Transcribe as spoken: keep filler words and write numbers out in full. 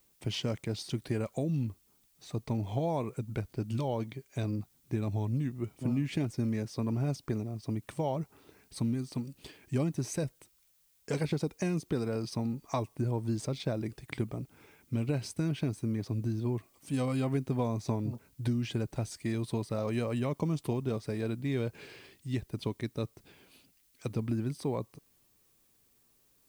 försöka strukturera om så att de har ett bättre lag än det de har nu. För mm. nu känns det mer som de här spelarna som är kvar. Som, som, jag har inte sett, jag kanske har sett en spelare som alltid har visat kärlek till klubben. Men resten känns det mer som divor. För jag, jag vill inte vara en sån mm. douche eller taskig och så. så här. Och jag, jag kommer stå där och säga det. Det är jättetråkigt att, att det har blivit så att